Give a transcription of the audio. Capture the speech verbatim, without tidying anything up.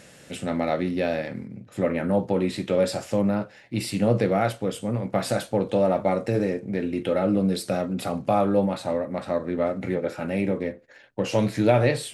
Es una maravilla, en Florianópolis y toda esa zona. Y si no te vas, pues bueno, pasas por toda la parte de- del litoral donde está São Paulo, más, a- más arriba Río de Janeiro, que pues son ciudades